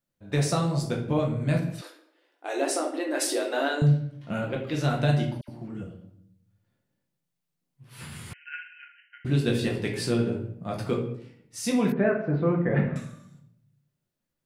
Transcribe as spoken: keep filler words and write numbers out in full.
décence de ne pas mettre à l'Assemblée nationale un représentant des coucous, là. Plus de fierté que ça, là. En tout cas, si vous le faites, c'est sûr que